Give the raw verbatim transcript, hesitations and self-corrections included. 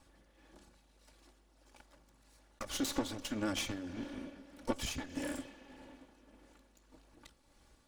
A wszystko zaczyna się od siebie.